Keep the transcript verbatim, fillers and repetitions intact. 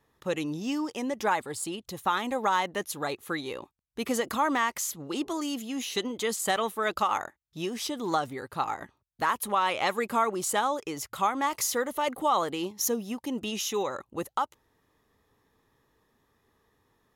putting you in the driver's seat to find a ride that's right for you. Because at CarMax, we believe you shouldn't just settle for a car. You should love your car. That's why every car we sell is CarMax certified quality, so you can be sure with up